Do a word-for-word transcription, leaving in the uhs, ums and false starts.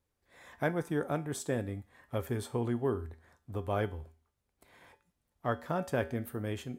and with your understanding of His holy word, the Bible. Our contact information